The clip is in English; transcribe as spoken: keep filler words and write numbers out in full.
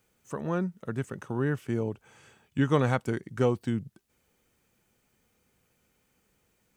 different one or different career field, you're going to have to go through